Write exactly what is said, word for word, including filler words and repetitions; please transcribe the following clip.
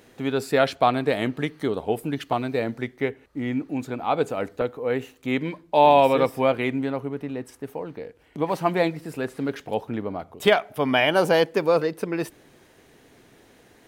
wieder sehr spannende Einblicke oder hoffentlich spannende Einblicke in unseren Arbeitsalltag euch geben. Aber davor reden wir noch über die letzte Folge. Über was haben wir eigentlich das letzte Mal gesprochen, lieber Markus? Tja, von meiner Seite war das letzte Mal das